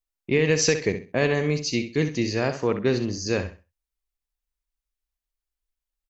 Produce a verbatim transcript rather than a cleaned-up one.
يا لسكن أنا مي تيكل تيزعف ورقاز نزاه.